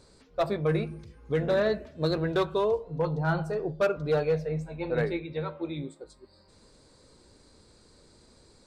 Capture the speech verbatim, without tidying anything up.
काफी बड़ी विंडो है, मगर विंडो को बहुत ध्यान से ऊपर दिया गया सही से, नीचे की जगह पूरी यूज कर सकते हैं।